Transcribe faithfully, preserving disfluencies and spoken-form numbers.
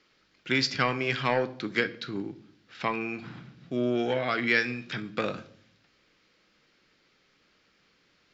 Please tell me how to get to Fang Huo Yuan Temple.